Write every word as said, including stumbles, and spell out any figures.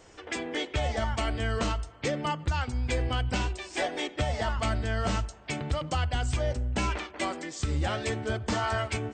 Me day up on the rock. Them a plan, them a talk. Say me day up on the rock. Nobody sweat that. Cause me see a little car.